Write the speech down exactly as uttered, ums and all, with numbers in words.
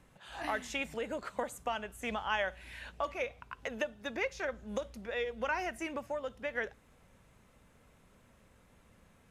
Our chief legal correspondent, Seema Iyer. Okay, the, the picture looked, what I had seen before looked bigger.